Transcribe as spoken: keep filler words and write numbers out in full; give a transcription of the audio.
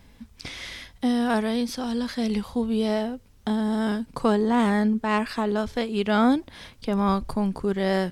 آره این سوال خیلی خوبیه. کلن برخلاف ایران که ما کنکور